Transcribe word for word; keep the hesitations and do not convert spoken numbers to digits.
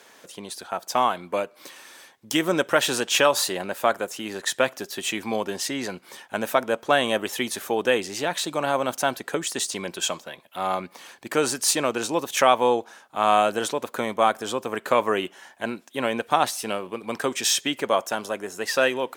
He needs to have time, but given the pressures at Chelsea and the fact that he's expected to achieve more this season, and the fact they're playing every three to four days, is he actually going to have enough time to coach this team into something? Um, because it's, you know, there's a lot of travel, uh, there's a lot of coming back, there's a lot of recovery, and, you know, in the past, you know, when, when coaches speak about times like this, they say, look,